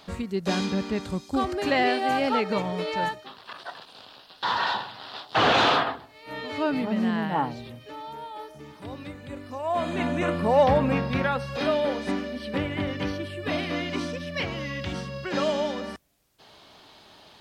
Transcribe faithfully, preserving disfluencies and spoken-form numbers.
La fille des dames doit être courte, claire et élégante. Remue-ménage. Komm mit mir, komm mit mir, komm mit mir aufs Floß. Ich will dich, ich will dich, ich will dich bloß.